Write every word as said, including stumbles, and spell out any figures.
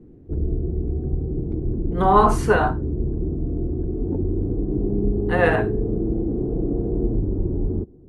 Nossa, é.